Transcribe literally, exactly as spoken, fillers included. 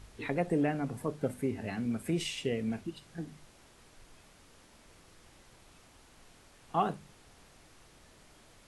الحاجات اللي انا بفكر فيها، يعني مفيش مفيش حاجة. اه